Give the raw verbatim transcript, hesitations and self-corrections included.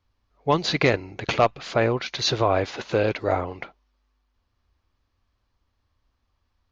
Once again the club failed to survive the third round.